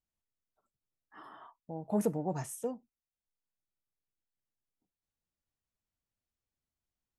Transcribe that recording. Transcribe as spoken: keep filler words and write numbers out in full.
어, 거기서 먹어봤어?